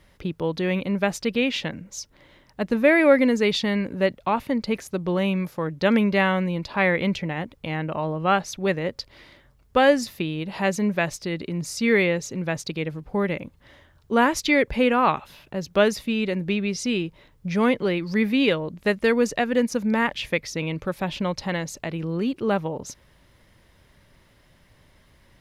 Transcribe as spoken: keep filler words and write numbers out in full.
people doing investigations. At the very organization that often takes the blame for dumbing down the entire internet, and all of us with it, BuzzFeed has invested in serious investigative reporting. Last year it paid off, as BuzzFeed and the B B C jointly revealed that there was evidence of match fixing in professional tennis at elite levels.